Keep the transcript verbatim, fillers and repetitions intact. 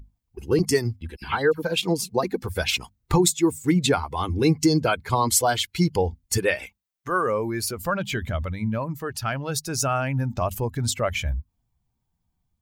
With LinkedIn, you can hire professionals like a professional. Post your free job on linkedin.com slash people today. Burrow is a furniture company known for timeless design and thoughtful construction.